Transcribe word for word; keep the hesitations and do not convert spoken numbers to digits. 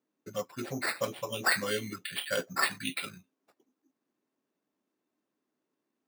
Überprüfungskonferenz neue Möglichkeiten zu bieten.